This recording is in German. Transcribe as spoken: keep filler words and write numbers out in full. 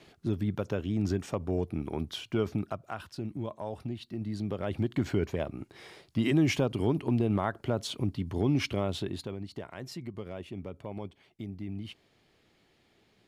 sowie Batterien sind verboten und dürfen ab achtzehn Uhr auch nicht in diesem Bereich mitgeführt werden. Die Innenstadt rund um den Marktplatz und die Brunnenstraße ist aber nicht der einzige Bereich in Bad Pyrmont, in dem nicht